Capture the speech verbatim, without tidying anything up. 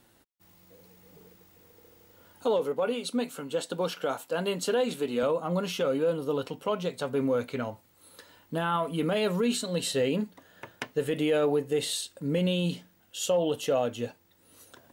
Hello everybody, it's Mick from Jester Bushcraft, and in today's video I'm going to show you another little project I've been working on. Now, you may have recently seen the video with this mini solar charger.